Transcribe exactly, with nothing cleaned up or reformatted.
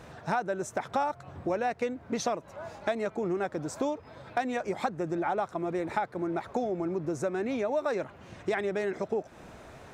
هذا الاستحقاق، ولكن بشرط أن يكون هناك دستور، أن يحدد العلاقة ما بين الحاكم والمحكوم والمدة الزمنية وغيره، يعني بين الحقوق